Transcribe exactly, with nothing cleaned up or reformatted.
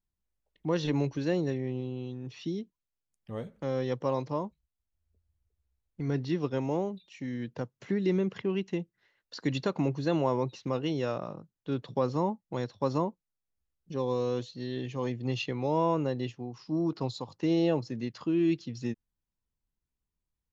Moi, j'ai mon cousin, il a eu une fille Ouais. euh, il y a pas longtemps. Il m'a dit vraiment, tu t'as plus les mêmes priorités. Parce que dis-toi que mon cousin, moi, avant qu'il se marie, il y a deux, trois ans, ouais, il y a trois ans, genre, euh, j'ai- genre, il venait chez moi, on allait jouer au foot, on sortait, on faisait des trucs, il faisait